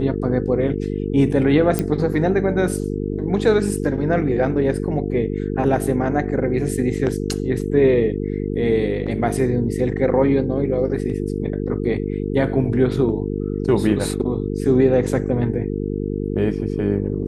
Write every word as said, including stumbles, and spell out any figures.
ya pagué por él, y te lo llevas y pues al final de cuentas muchas veces termina olvidando, ya es como que a la semana que revisas y dices, y este eh, envase de Unicel, qué rollo, ¿no? Y lo abres y dices, mira, creo que ya cumplió su, Su su, vida. su, su vida exactamente. Sí, sí, sí.